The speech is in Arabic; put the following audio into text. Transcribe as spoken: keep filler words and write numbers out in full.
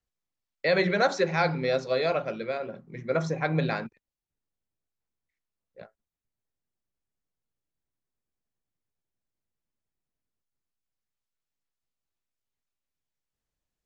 هي مش بنفس الحجم، هي صغيره خلي بالك، مش بنفس الحجم اللي عندنا يعني.